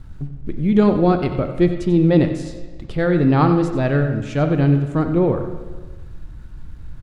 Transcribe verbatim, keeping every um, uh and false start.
But you don't want it but fifteen minutes to carry the anonymous letter and shove it under the front door.